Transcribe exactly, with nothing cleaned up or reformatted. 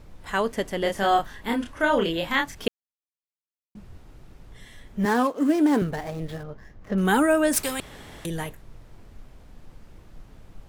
pouted a little, and Crowley had kissed. Now remember, Angel, tomorrow is going to be like